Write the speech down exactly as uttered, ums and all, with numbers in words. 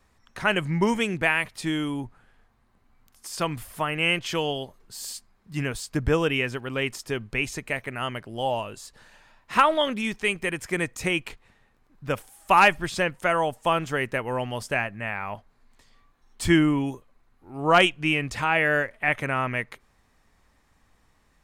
kind of moving back to some financial, you know, stability as it relates to basic economic laws. How long do you think that it's going to take the five percent federal funds rate that we're almost at now to right the entire economic